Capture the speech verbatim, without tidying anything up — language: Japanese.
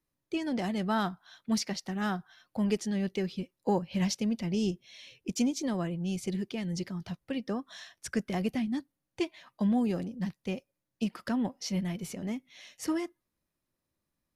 っていうのであれば、もしかしたら今月の予定をひを減らしてみたり、一日の終わりにセルフケアの時間をたっぷりと作ってあげたいなって思うようになっていくかもしれないですよね。そうやって